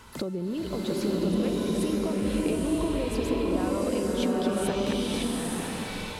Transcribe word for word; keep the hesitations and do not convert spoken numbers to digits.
de mil ochocientos veinticinco en un congreso celebrado en Chuquisaca.